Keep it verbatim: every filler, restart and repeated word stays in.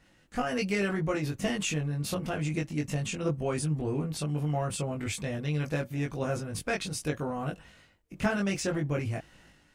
kind of get everybody's attention, and sometimes you get the attention of the boys in blue, and some of them aren't so understanding, and if that vehicle has an inspection sticker on it, it kind of makes everybody happy.